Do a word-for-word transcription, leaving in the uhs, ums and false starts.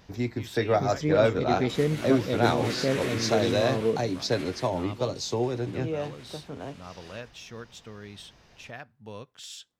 If you could figure out how to get over that, everything else, like you say there, eighty percent of the time, you've got that sorted, haven't you? Yeah, definitely. Novelette, short stories, chapbooks.